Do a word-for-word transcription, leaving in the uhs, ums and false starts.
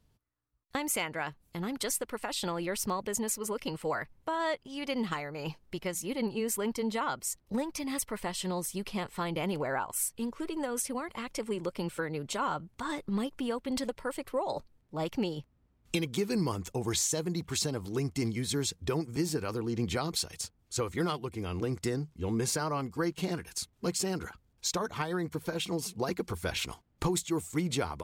I'm Sandra, and I'm just the professional your small business was looking for. But you didn't hire me because you didn't use LinkedIn Jobs. LinkedIn has professionals you can't find anywhere else, including those who aren't actively looking for a new job, but might be open to the perfect role, like me. In a given month, over seventy percent of LinkedIn users don't visit other leading job sites. So if you're not looking on LinkedIn, you'll miss out on great candidates, like Sandra. Start hiring professionals like a professional. Post your free job